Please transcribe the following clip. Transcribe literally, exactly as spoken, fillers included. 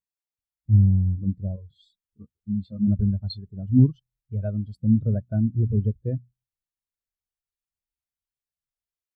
eh, vam tirar els, inicialment la primera fase de tirar els murs i ara doncs, estem redactant el projecte